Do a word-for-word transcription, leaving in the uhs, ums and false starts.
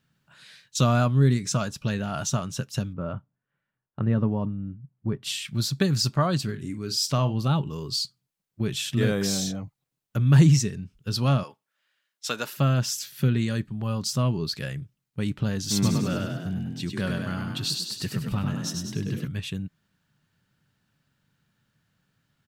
So I'm really excited to play that. It's out in September. And the other one, which was a bit of a surprise really, was Star Wars Outlaws, which looks yeah, yeah, yeah. amazing as well. So the first fully open world Star Wars game where you play as a smuggler mm. and you're going around just to different, different planets and doing different missions.